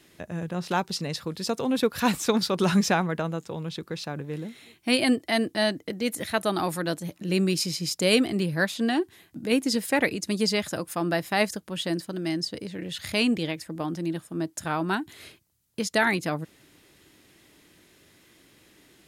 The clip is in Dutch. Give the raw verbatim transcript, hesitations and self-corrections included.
uh, dan slapen ze ineens goed. Dus dat onderzoek gaat soms wat langzamer dan dat de onderzoekers zouden willen. Hey, en en uh, dit gaat dan over dat limbische systeem en die hersenen. Weten ze verder iets? Want je zegt ook van bij vijftig procent van de mensen is er dus geen direct verband, in ieder geval met trauma. Is daar iets over?